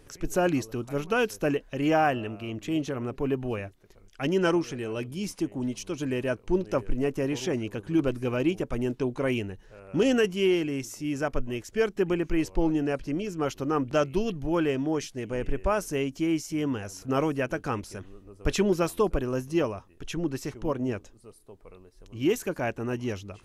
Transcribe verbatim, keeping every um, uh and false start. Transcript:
специалисты утверждают, стали реальным геймчейнджером на поле боя. Они нарушили логистику, уничтожили ряд пунктов принятия решений, как любят говорить оппоненты Украины. Мы надеялись, и западные эксперты были преисполнены оптимизма, что нам дадут более мощные боеприпасы эй ти эй си эм эс, в народе атакамсы. Почему застопорилось дело? Почему до сих пор нет? Есть какая-то надежда?